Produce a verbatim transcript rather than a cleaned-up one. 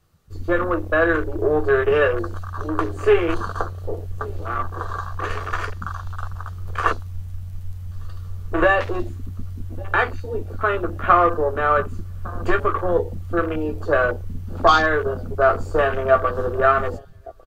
It's generally better the older it is. You can see, oh, wow, that it's actually kind of powerful. Now, it's difficult for me to fire this without standing up, I'm going to be honest.